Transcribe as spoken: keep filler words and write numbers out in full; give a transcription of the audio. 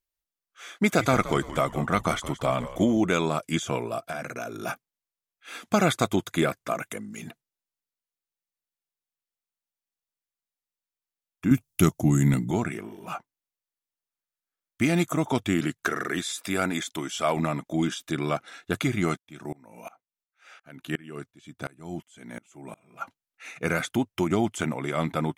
Mitä tarkoittaa, kun rakastutaan kuudella isolla ärrällä? Parasta tutkia tarkemmin. Tyttö kuin gorilla. Pieni krokotiili Christian istui saunan kuistilla ja kirjoitti runoa. Hän kirjoitti sitä joutsenen sulalla. Eräs tuttu joutsen oli antanut